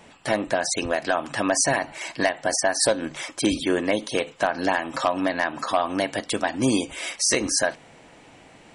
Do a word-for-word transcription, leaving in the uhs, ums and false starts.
ทั้งต่อสิ่งแวดล้อมธรรมชาติและประชาชนที่อยู่ในเขตตอนล่างของแม่น้ำคองในปัจจุบันนี้ซึ่งส